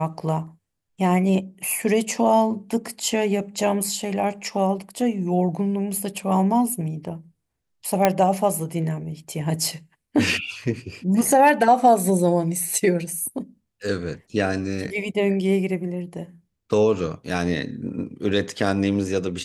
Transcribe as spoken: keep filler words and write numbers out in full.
Hakla. Yani süre çoğaldıkça yapacağımız şeyler çoğaldıkça yorgunluğumuz da çoğalmaz mıydı? Bu sefer daha fazla dinlenme ihtiyacı. Bu sefer daha fazla zaman istiyoruz Evet yani gibi bir döngüye girebilirdi. doğru yani üretkenliğimiz ya da bir